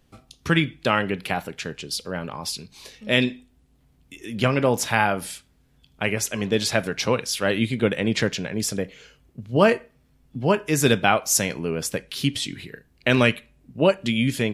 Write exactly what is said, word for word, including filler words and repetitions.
pretty darn good Catholic churches around Austin. And young adults have, I guess, I mean, they just have their choice, right? You could go to any church on any Sunday. What, what is it about Saint Louis that keeps you here? And like, what do you think